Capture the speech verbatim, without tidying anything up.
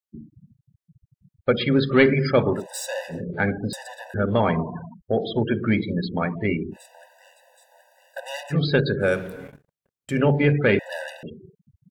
But she was greatly troubled at the saying, and considered in her mind what sort of greeting this might be. And the angel said to her, Do not be afraid, Mary,